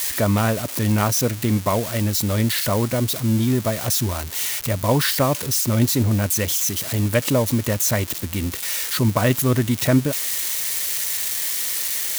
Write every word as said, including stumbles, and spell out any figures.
Gamal Abdel Nasser dem Bau eines neuen Staudamms am Nil bei Assuan. Der Baustart ist neunzehnhundertsechzig. Ein Wettlauf mit der Zeit beginnt. Schon bald würde die Tempel